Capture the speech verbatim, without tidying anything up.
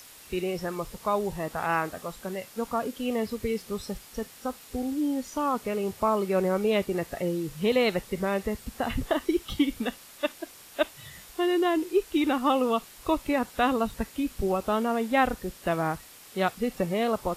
pidin semmoista kauheata ääntä, koska ne joka ikinen supistus, se, se sattuu niin saakelin paljon, ja mä mietin, että ei helvetti, mä en tee tätä enää ikinä. Mä en enää ikinä halua kokea tällaista kipua, tää on aivan järkyttävää. Ja sit se helpot,